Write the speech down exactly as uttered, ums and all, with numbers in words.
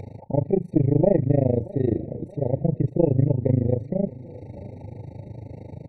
En fait, ce jeu-là, eh bien, c'est raconte l'histoire d'une organisation